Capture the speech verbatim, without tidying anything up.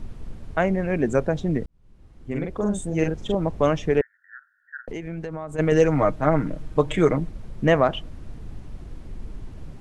Aynen öyle. Zaten şimdi yemek konusunda yaratıcı olmak bana şöyle, evimde malzemelerim var, tamam mı? Bakıyorum ne var?